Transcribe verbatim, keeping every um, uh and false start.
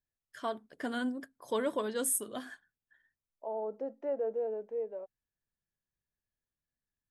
烤可能活着活着就死了。哦，对对的对的对的。